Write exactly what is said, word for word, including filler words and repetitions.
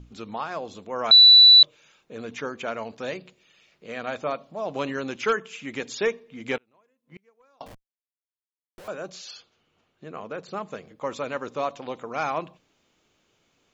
of miles of where I was in the church, I don't think. And I thought, well, when you're in the church, you get sick, you get anointed, you get well. Boy, that's, you know, that's something. Of course, I never thought to look around.